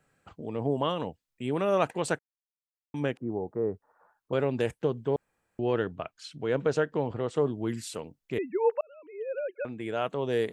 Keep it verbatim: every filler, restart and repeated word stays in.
uno es humano. Y una de las cosas que me equivoqué fueron de estos dos quarterbacks. Voy a empezar con Russell Wilson, que yo para mí era candidato de